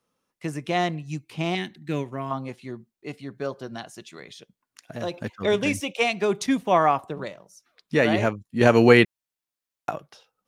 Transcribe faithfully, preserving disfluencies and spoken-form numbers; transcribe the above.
'Cause again, you can't go wrong if you're if you're built in that situation. Yeah, Like, I or totally at agree. least it can't go too far off the rails, Yeah, you right? have you have a way out.